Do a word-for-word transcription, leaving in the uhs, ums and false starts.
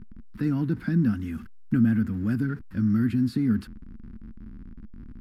They all depend on you, no matter the weather, emergency, or t